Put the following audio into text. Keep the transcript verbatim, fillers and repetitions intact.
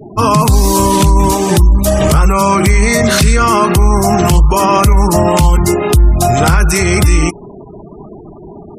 آهو منو این خیابون و بارون ندیدی